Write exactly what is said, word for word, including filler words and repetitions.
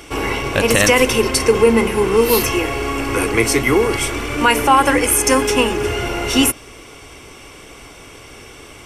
A it tent. is dedicated to the women who ruled here. That makes it yours. My father is still king. He's